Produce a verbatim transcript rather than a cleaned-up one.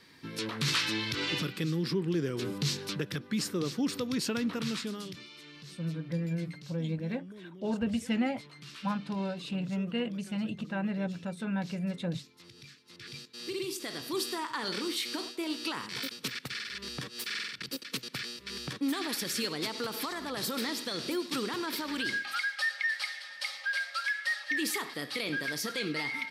I perquè no us oblideu de que Pista de Fusta avui serà internacional. Sonunda gönüllülük projeleri. Orada bir sene Mantova şehrinde bir sene iki tane rehabilitasyon merkezinde çalıştım. Pista de Fusta al Rouge Cocktail Club. Nova sessió ballable fora de les zones del teu programa favorit. Dissabte trenta de setembre.